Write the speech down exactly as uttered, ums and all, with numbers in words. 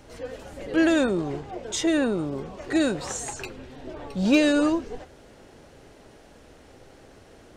Blue, two, goose. You